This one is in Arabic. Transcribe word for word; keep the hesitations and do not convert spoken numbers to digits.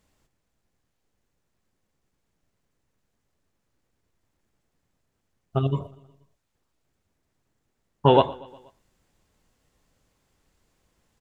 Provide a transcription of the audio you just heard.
اه. هو